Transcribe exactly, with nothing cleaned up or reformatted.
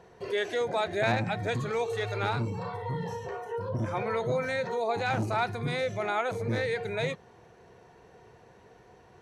के के उपाध्याय, अध्यक्ष लोक चेतना। हम लोगों ने दो हज़ार सात में बनारस में एक नई